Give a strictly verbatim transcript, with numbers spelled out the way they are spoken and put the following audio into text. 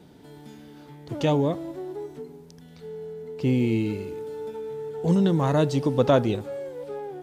तो क्या हुआ कि उन्होंने महाराज जी को बता दिया